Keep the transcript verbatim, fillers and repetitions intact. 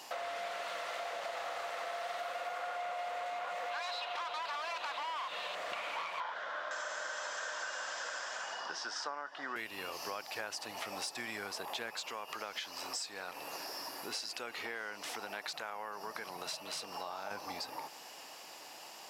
This is Sonarchy Radio, broadcasting from the studios at Jack Straw Productions in Seattle. This is Doug Hare, and for the next hour, we're going to listen to some live music.